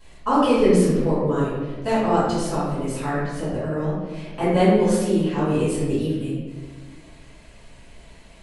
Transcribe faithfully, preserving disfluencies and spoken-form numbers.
"I'll give him some port wine. That ought to soften his heart," said the Earl, "and then we'll see how he is in the evening."